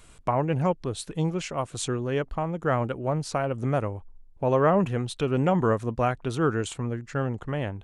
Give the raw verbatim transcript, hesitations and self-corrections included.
Bound and helpless, the English officer lay upon the ground at one side of the meadow, while around him stood a number of the black deserters from the German command.